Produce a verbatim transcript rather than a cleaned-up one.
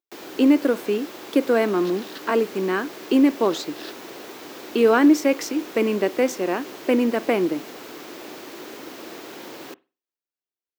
είναι τροφή και το αίμα μου, αληθινά, είναι πόσοι. Ιωάννης έξι, πενήντα τέσσερα, πενήντα πέντε.